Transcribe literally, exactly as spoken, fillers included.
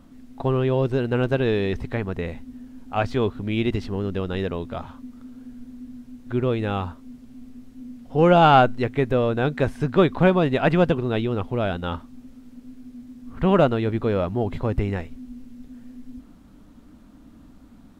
このようならざる世界まで足を踏み入れてしまうのではないだろうか。グロいな。ホラーやけど、なんかすごいこれまでに味わったことないようなホラーやな。フローラの呼び声はもう聞こえていない。